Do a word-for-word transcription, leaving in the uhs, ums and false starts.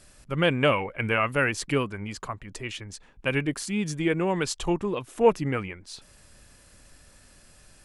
The men know, and they are very skilled in these computations, that it exceeds the enormous total of forty millions.